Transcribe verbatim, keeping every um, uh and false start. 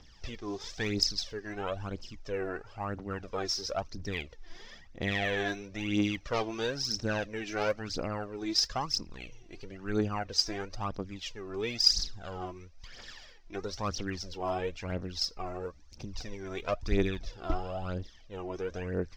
people's faces figuring out how to keep their hardware devices up to date. And the problem is, is that new drivers are released constantly. It can be really hard to stay on top of each new release. Um, you know, there's lots of reasons why drivers are continually updated. Uh, you know, whether they're